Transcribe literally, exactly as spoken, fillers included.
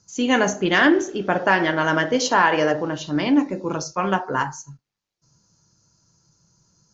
Siguen aspirants i pertanyen a la mateixa àrea de coneixement a què correspon la plaça.